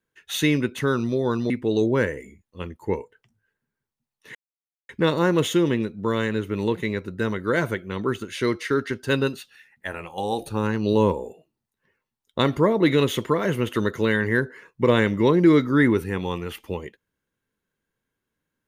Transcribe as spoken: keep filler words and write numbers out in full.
seem to turn more and more people away, unquote. Now, I'm assuming that Brian has been looking at the demographic numbers that show church attendance at an all-time low. I'm probably going to surprise Mister McLaren here, but I am going to agree with him on this point.